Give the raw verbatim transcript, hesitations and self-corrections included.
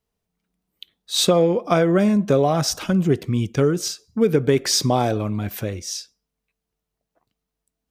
So I ran the last hundred meters with a big smile on my face.